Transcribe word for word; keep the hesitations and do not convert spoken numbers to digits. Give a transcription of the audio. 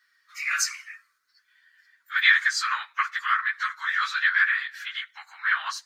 Grazie mille. Devo dire che sono particolarmente orgoglioso di avere Filippo come ospite.